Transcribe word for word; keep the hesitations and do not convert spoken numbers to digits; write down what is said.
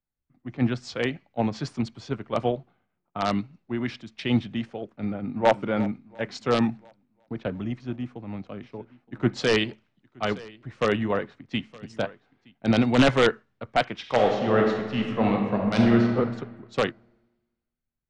we can just say on a system-specific level, um, we wish to change the default, and then rather than xterm, which I believe is a default, I'm not entirely sure, you could say, I prefer U R X V T instead. And then whenever a package calls U R X V T from, from a menu, uh, sorry,